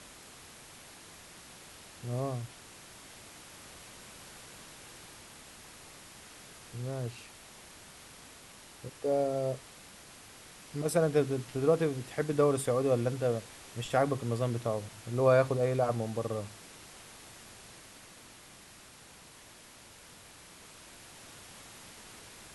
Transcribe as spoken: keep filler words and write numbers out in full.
اه ماشي. انت مثلا انت بت- أنت دلوقتي بتحب الدوري السعودي ولا انت مش عاجبك النظام بتاعه اللي هو ياخد اي لاعب من بره؟